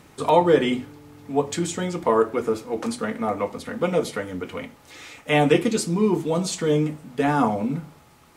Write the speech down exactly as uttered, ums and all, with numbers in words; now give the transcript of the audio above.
already what two strings apart with an open string, not an open string, but another string in between. And they could just move one string down